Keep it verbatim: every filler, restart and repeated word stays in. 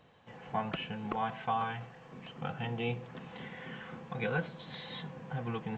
function Wi-Fi, which is quite handy. Okay, let's have a look in